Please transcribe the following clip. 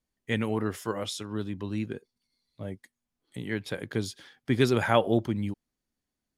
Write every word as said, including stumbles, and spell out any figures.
in order for us to really believe it. Like, you're te- because because of how open you